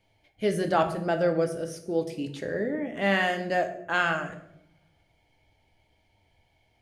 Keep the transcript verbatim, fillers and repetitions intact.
His adopted mother was a school teacher, and uh,